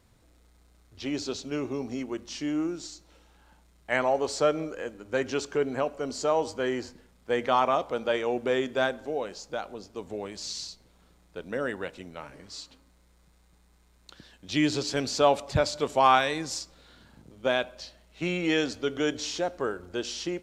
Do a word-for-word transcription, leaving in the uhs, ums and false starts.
Jesus knew whom he would choose, and all of a sudden, they just couldn't help themselves. They, they got up and they obeyed that voice. That was the voice that Mary recognized. Jesus himself testifies that he is the good shepherd. The sheep